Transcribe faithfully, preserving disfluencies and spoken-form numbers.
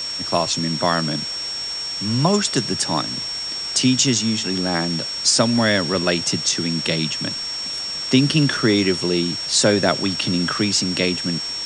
the classroom environment. Most of the time, teachers usually land somewhere related to engagement. Thinking creatively so that we can increase engagement